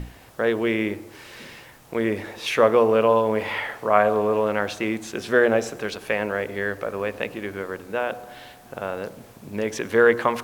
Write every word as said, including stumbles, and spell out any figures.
right? We we struggle a little and we writhe a little in our seats. It's very nice that there's a fan right here, by the way. Thank you to whoever did that. Uh, that makes it very comfortable.